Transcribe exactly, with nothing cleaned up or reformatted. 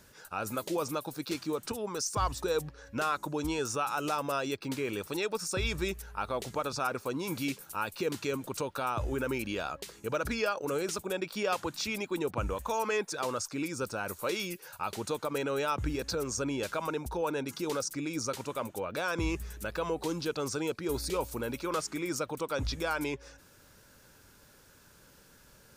zinakuwa zinakufikia ikiwa tu umesubscribe na kubonyeza alama ya kengele. Fanya hivyo sasa hivi akawa kupata taarifa nyingi kemkem kutoka Wina Media. Bwana, pia unaweza kuniandikia hapo chini kwenye upande wa comment au unasikiliza taarifa hii kutoka maeneo yapi ya Tanzania. Kama ni mkoa niandikie unasikiliza kutoka mkoa gani, na kama uko nje ya Tanzania pia usiofu niandikie unasikiliza kutoka nchi gani.